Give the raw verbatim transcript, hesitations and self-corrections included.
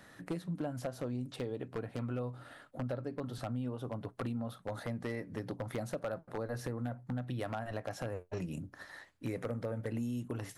Que es un planzazo bien chévere, por ejemplo, juntarte con tus amigos o con tus primos o con gente de tu confianza para poder hacer una, una pijamada en la casa de alguien y de pronto ven películas